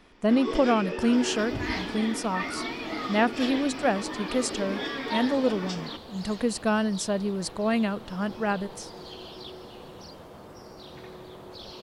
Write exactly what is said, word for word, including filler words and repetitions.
Then he put on a clean shirt and clean socks, and after he was dressed, he kissed her and the little one, and took his gun and said he was going out to hunt rabbits.